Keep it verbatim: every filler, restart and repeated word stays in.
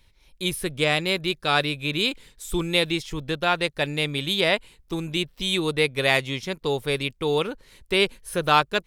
इस गैह्‌ने दी कारीगिरी सुन्ने दी शुद्धता दे कन्नै मिलियै, तुं'दी धीऊ दे ग्रेजुएशन तोह्फे दी टौह्‌र ते सदाकत